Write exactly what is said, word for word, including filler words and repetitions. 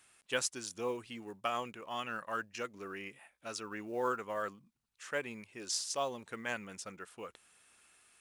just as though he were bound to honor our jugglery as a reward of our treading his solemn commandments underfoot.